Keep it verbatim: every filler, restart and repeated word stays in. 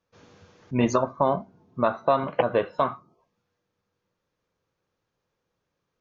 Mes enfants, ma femme avaient faim.